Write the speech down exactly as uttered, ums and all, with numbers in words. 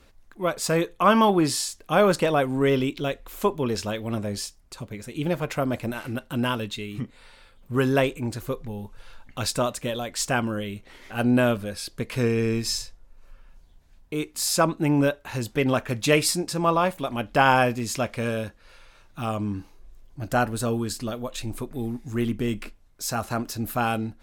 Right, so I'm always, I always get like really, like football is like one of those topics that even if I try and make an, an analogy relating to football, I start to get like stammery and nervous because it's something that has been like adjacent to my life. Like my dad is like a, um, my dad was always like watching football, really big Southampton fan.